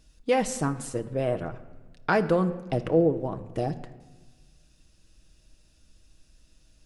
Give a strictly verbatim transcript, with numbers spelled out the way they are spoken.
Yes, answered Vera. I don't at all want that.